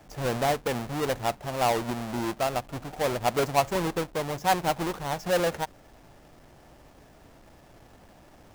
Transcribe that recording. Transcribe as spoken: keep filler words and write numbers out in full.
เชิญได้เต็มที่เลยครับทั้งเรายินดีต้อนรับทุกๆคนเลยครับโดยเฉพาะช่วงนี้เป็นโปรโมชั่นครับคุณลูกค้าเชิญเลยครับ